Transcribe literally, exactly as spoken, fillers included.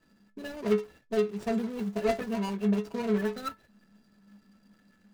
You know, like, like some people like for example, in med school in America,